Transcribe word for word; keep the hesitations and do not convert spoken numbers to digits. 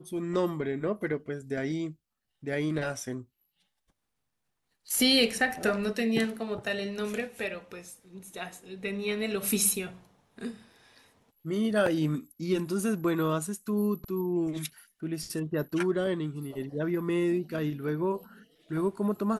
su nombre, ¿no? Pero pues de ahí, de ahí nacen. Sí, exacto, no tenían como tal el nombre, pero pues ya s- tenían el oficio. Mira, y, y entonces, bueno, haces tu, tu, tu licenciatura en ingeniería biomédica y luego, luego, ¿cómo tomas